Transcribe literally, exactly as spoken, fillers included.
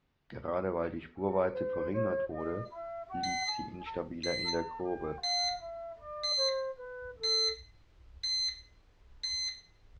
Gerade weil die Spurweite verringert wurde, liegt sie instabiler in der Kurve.